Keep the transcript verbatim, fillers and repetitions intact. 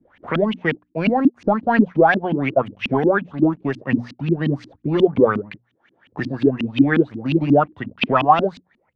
Friendship and sometimes rivalry of George Lucas and Steven Spielberg. This is in the years leading up to Jaws,